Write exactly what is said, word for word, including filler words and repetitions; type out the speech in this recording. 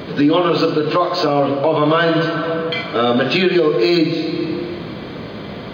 The owners of the trucks are of a mind, uh, material aid